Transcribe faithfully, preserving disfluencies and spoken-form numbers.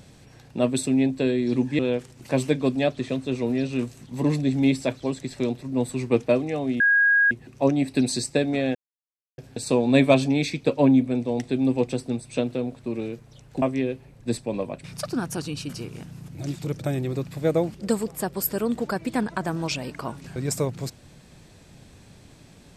na wysuniętej rubieży. Każdego dnia tysiące żołnierzy w różnych miejscach Polski swoją trudną służbę pełnią i oni w tym systemie są najważniejsi, to oni będą tym nowoczesnym sprzętem, który Kuławie dysponować. Co tu na co dzień się dzieje? Na niektóre pytania nie będę odpowiadał. Dowódca posterunku kapitan Adam Morzejko. Jest to